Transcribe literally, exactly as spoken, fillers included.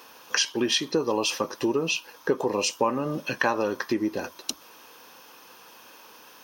explícita de les factures que corresponen a cada activitat.